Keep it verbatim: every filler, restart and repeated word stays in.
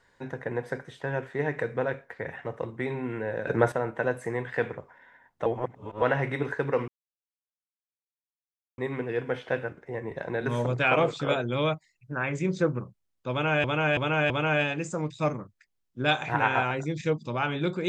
انت كان نفسك تشتغل فيها، كانت بالك احنا طالبين آه، مثلا ثلاث سنين خبرة. طب وانا هجيب الخبرة منين من غير ما اشتغل؟ يعني انا ما هو لسه ما تعرفش متخرج بقى اه. اللي هو احنا عايزين خبره. طب انا طب انا طب انا طب انا لسه متخرج. لا احنا ه- عايزين خبره. طب اعمل لكم